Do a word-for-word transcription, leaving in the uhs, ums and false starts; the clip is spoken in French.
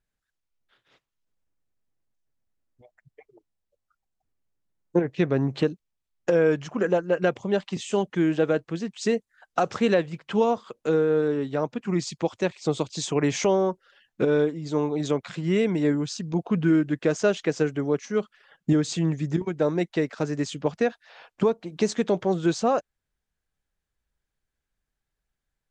Ok, bah nickel. Euh, du coup, la, la- la première question que j'avais à te poser, tu sais, après la victoire, euh, il y a un peu tous les supporters qui sont sortis sur les champs, euh, ils ont, ils ont crié, mais il y a eu aussi beaucoup de, de cassage, cassage de voitures. Il y a aussi une vidéo d'un mec qui a écrasé des supporters. Toi, qu- qu'est-ce que tu en penses de ça?